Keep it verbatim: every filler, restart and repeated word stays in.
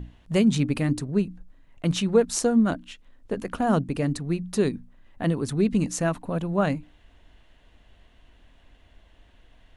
Then she began to weep, and she wept so much that the cloud began to weep too, and it was weeping itself quite a way.